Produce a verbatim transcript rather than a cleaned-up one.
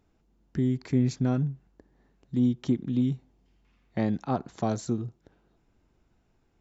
P Krishnan Lee Kip Lee and Art Fazil